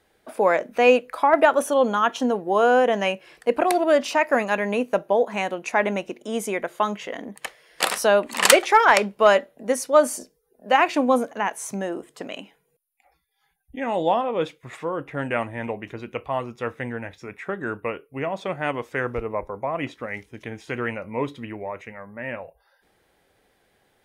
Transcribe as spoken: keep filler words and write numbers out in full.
for it. They carved out this little notch in the wood, and they, they put a little bit of checkering underneath the bolt handle to try to make it easier to function. So they tried, but this was, the action wasn't that smooth to me. You know, a lot of us prefer a turn-down handle because it deposits our finger next to the trigger, but we also have a fair bit of upper body strength, considering that most of you watching are male.